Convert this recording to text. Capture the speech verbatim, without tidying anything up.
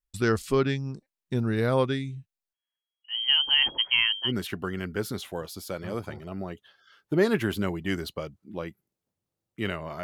their footing in reality? This, you're bringing in business for us, this, that, and the other thing. And I'm like, the managers know we do this, bud. Like, you know, I,